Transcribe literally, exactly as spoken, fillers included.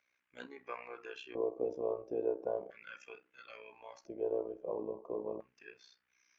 Many Bangladeshi workers volunteer their time and effort at our mosque together with our local volunteers.